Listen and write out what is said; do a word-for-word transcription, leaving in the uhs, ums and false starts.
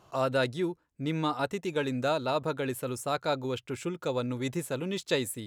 ಆದಾಗ್ಯೂ, ನಿಮ್ಮ ಅತಿಥಿಗಳಿಂದ ಲಾಭಗಳಿಸಲು ಸಾಕಾಗುವಷ್ಟು ಶುಲ್ಕವನ್ನು ವಿಧಿಸಲು ನಿಶ್ಚಯಿಸಿ.